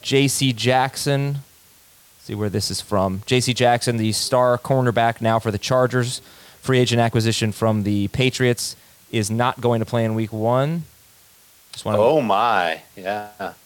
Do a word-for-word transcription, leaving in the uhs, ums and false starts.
J C Jackson. Let's see where this is from. J C Jackson, the star cornerback now for the Chargers. Free agent acquisition from the Patriots, is not going to play in week one. Just wanna... Oh, my. Yeah.